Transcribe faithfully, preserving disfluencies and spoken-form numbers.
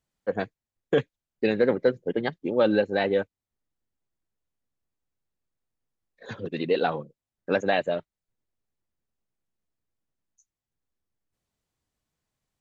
Rồi hả? Cho nên rất là thử thử nhắc chuyển qua Lazada chưa? Ừ, tự nhiên để lâu rồi. Lazada là sao?